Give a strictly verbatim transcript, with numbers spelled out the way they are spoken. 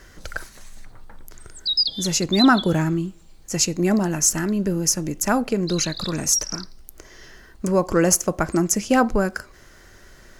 Za siedmioma górami, za siedmioma lasami były sobie całkiem duże królestwa. Było królestwo pachnących jabłek,